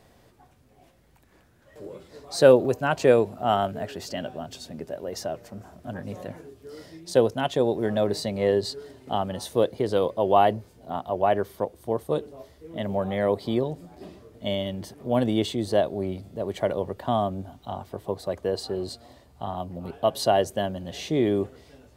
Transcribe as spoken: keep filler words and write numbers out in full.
So with Nacho, um, actually stand up, Nacho, so I can get that lace out from underneath there. So with Nacho, what we were noticing is um, in his foot, he has a, a wide, uh, a wider forefoot and a more narrow heel. And one of the issues that we that we try to overcome uh, for folks like this is um, when we upsize them in the shoe,